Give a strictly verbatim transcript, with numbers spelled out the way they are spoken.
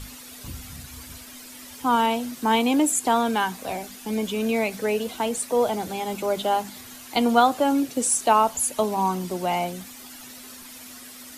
Hi, my name is Stella Mackler. I'm a junior at Grady High School in Atlanta, Georgia, and welcome to Stops Along the Way.